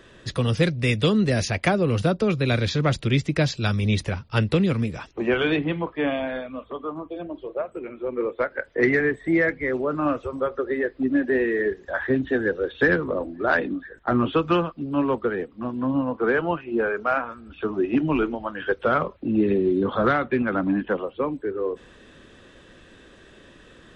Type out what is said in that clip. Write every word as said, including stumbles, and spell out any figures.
Es conocer de dónde ha sacado los datos de las reservas turísticas la ministra. Antonio Hormiga. Pues ya le dijimos que nosotros no tenemos esos datos, que no sé dónde los saca. Ella decía que, bueno, son datos que ella tiene de agencias de reserva online. A nosotros no lo creemos, no, no, no lo creemos y además se lo dijimos, lo hemos manifestado y, eh, y ojalá tenga la ministra razón, pero...